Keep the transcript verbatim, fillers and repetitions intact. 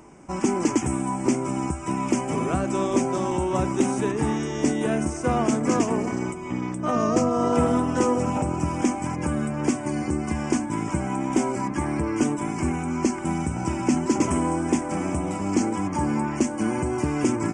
I don't know what to say, yes or no. Oh no.